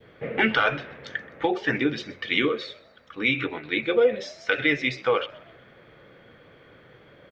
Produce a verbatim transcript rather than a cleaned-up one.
Un tad pulksten divdesmit trijos līgava un līgavainis sagriezīs torni.